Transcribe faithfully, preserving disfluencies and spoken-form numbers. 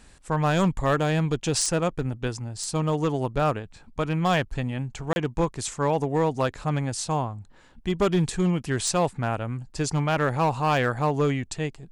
For my own part, I am but just set up in the business, so know little about it, but in my opinion, to write a book is for all the world like humming a song. Be but in tune with yourself, madam, 'tis no matter how high or how low you take it.